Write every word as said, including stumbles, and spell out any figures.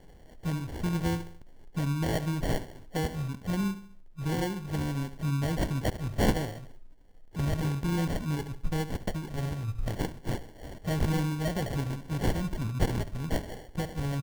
and fever, and madness, or an unwavering emotion of dread, that ideas may approach to our as we never have a sentiment that